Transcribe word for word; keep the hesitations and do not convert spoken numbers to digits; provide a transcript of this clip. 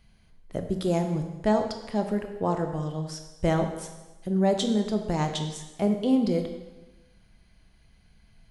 that began with belt-covered water bottles, belts, and regimental badges, and ended